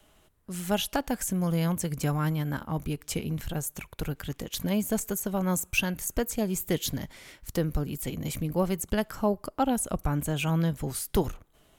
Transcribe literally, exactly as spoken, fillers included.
W warsztatach symulujących działania na obiekcie infrastruktury krytycznej zastosowano sprzęt specjalistyczny, w tym policyjny śmigłowiec Black Hawk oraz opancerzony wóz T U R.